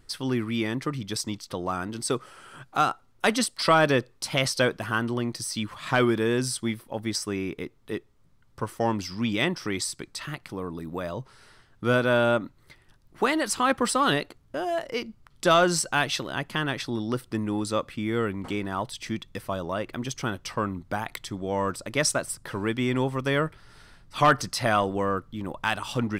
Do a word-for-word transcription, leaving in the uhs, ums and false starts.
successfully re-entered. He just needs to land. And so uh, I just try to test out the handling to see how it is. We've obviously, it, it performs re-entry spectacularly well. But uh, when it's hypersonic, uh, it does actually, I can actually lift the nose up here and gain altitude if I like. I'm just trying to turn back towards, I guess that's the Caribbean over there. Hard to tell where, you know, at one hundred